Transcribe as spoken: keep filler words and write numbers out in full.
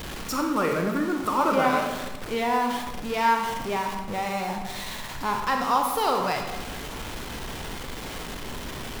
sunlight. I never even thought of yeah. that. Yeah, yeah, yeah, yeah, yeah, yeah. Uh, I'm also like,